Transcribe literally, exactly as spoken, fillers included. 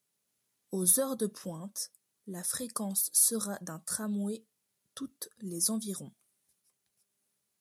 Aux heures de pointe, la fréquence sera d'un tramway toutes les environ.